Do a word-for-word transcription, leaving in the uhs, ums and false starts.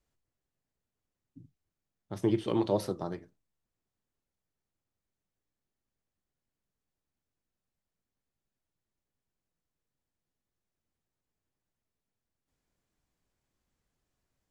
بس نجيب سؤال متوسط بعد كده.